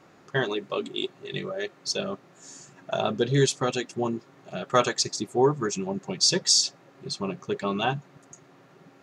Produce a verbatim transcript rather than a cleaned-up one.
apparently buggy anyway. So, uh, but here's project one, uh, Project sixty-four version one point six. Just want to click on that.